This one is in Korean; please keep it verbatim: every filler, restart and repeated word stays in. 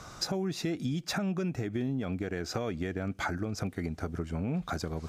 서울시의 이창근 대변인 연결해서 이에 대한 반론 성격 인터뷰를 좀 가져가 보도록